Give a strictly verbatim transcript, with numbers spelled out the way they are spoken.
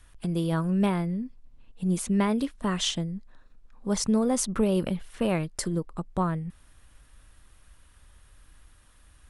And the young man, in his manly fashion, was no less brave and fair to look upon.